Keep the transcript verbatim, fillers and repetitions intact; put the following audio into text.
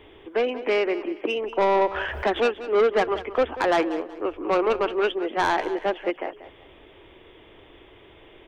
veinte, veinticinco casos nuevos diagnósticos al año. Nos movemos más o menos en, esa, en esas fechas.